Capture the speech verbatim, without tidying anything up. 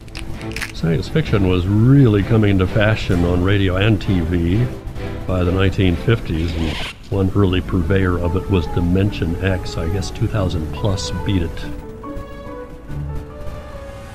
Science fiction was really coming into fashion on radio and T V by the nineteen fifties, and one early purveyor of it was Dimension X. I guess two thousand plus beat it.